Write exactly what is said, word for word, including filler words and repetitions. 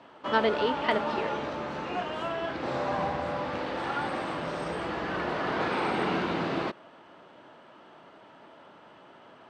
Not an A pedicure.